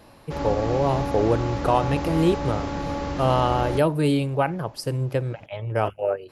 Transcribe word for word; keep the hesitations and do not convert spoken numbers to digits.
của phụ huynh coi mấy cái clip mà ờ, giáo viên quánh học sinh trên mạng rồi